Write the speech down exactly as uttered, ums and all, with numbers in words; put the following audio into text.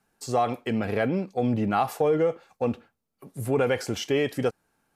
sozusagen im Rennen um die Nachfolge und wo der Wechsel steht, wie das